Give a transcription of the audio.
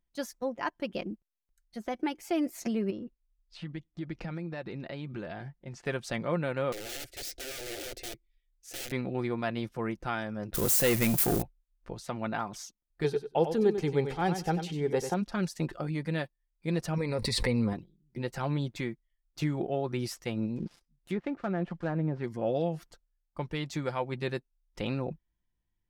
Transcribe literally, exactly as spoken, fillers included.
just build up again. Does that make sense, Louis? So you're, be- you're becoming that enabler instead of saying, oh, no, no, you have to scale into saving all your money for retirement or saving for, for someone else. Because ultimately, ultimately, when, when clients come to you, they sometimes think, oh, you're going to you're gonna tell me not to spend money. You're going to tell me to do all these things. Do you think financial planning has evolved compared to how we did it ten or